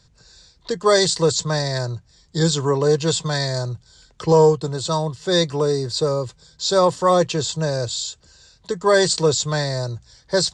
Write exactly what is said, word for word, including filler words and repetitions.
The graceless man is a religious man, clothed in his own fig leaves of self-righteousness. The graceless man has